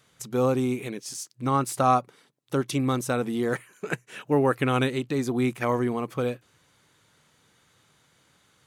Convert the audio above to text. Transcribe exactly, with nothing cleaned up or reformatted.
ability, and it's just nonstop, thirteen months out of the year. We're working on it, eight days a week, however you want to put it.